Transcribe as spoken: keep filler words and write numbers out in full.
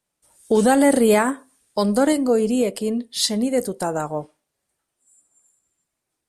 Udalerria ondorengo hiriekin senidetuta dago.